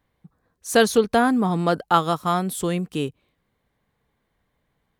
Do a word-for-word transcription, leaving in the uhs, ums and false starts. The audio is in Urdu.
سر سلطان محمد آغا خان سوٸم کے